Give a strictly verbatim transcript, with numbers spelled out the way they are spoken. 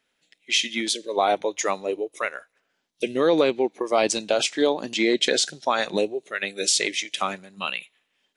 you should use a reliable drum label printer. The NeuraLabel provides industrial and G H S compliant label printing that saves you time and money.